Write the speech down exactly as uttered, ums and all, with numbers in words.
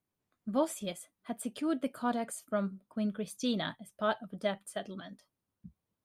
Vossius had secured the codex from Queen Christina as part of a debt settlement.